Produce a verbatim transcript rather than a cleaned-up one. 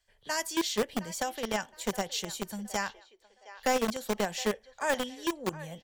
垃圾食品的消费量却在持续增加。该研究所表示，二零一五年